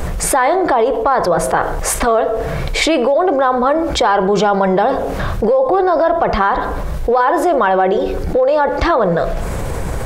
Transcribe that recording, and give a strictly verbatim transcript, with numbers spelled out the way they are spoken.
सायंकाळी पाच वाजता स्थळ श्री गोंड ब्राह्मण चारभुजा मंडळ, गोकुळनगर पठार, वारजे माळवाडी, पुणे अठ्ठावन्न।